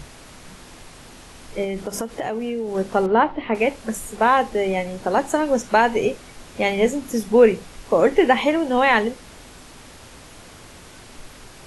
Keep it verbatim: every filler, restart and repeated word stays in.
اتبسطت قوي وطلعت حاجات، بس بعد يعني طلعت سمك بس بعد ايه يعني لازم تصبري، فقلت ده حلو ان هو يعلمك